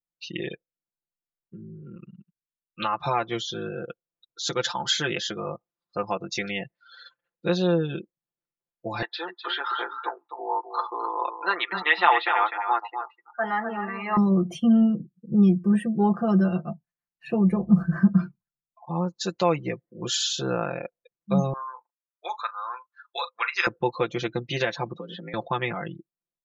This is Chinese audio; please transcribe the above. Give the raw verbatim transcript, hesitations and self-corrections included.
些，嗯，哪怕就是是个尝试，也是个很好的经验。但是我还真不是很懂播客。那你们今天下午想聊什么话题？可能你没有听，你不是播客的受众。啊，这倒也不是哎，呃，我可能我我理解的播客就是跟 B 站差不多，只是没有画面而已。